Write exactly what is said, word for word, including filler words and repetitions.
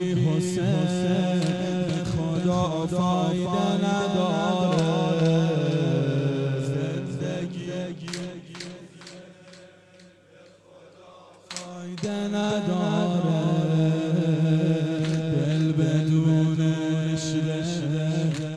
حسین خدا فایده نداره زندگی فایده نداره دل بدون عشق